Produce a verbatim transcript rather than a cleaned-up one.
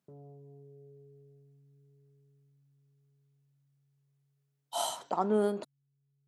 나는